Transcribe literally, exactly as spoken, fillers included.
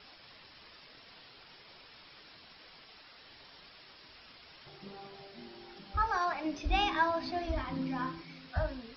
Hello, and today I will show you how to draw um,